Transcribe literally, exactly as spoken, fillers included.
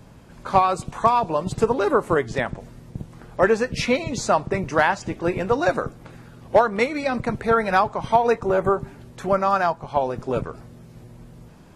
cause problems to the liver, for example? Or does it change something drastically in the liver? Or maybe I'm comparing an alcoholic liver to a non-alcoholic liver.